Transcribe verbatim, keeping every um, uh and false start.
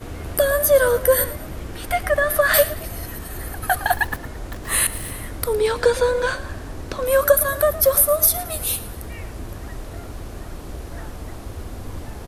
炭治郎くん見てください富岡さんが富岡さんが女装趣味に